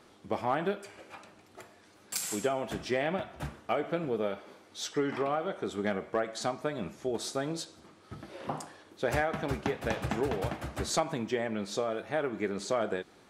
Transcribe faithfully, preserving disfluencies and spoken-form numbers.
behind it. We don't want to jam it open with a screwdriver because we're going to break something and force things. So how can we get that drawer? There's something jammed inside it. How do we get inside that?